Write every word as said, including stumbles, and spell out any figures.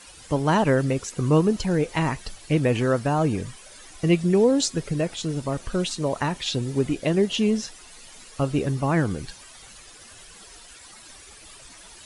The latter makes the momentary act a measure of value, and ignores the connections of our personal action with the energies of the environment.